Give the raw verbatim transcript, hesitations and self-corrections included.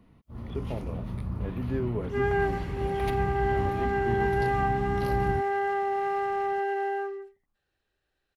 Cependant, la vidéo a